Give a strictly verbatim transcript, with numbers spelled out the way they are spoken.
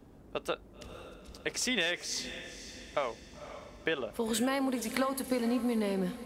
Wat de... Ik zie niks. Oh, pillen. Volgens mij moet ik die klote pillen niet meer nemen.